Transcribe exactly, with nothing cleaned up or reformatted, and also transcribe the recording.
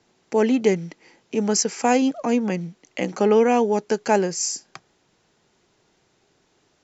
Polident Emulsying Ointment and Colora Water Colours